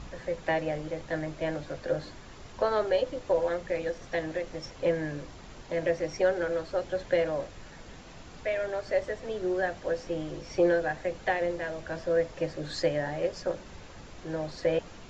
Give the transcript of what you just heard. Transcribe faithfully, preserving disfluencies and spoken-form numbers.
afectaría directamente a nosotros como México, aunque ellos están en, en, en recesión, no nosotros, pero pero no sé, esa es mi duda, pues si, si nos va a afectar en dado caso de que suceda eso, no sé.